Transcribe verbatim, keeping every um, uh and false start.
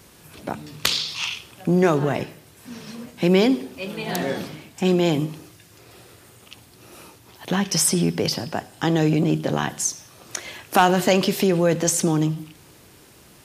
But no way. Amen? Amen. Amen. I'd like to see you better, but I know you need the lights. Father, thank you for your word this morning.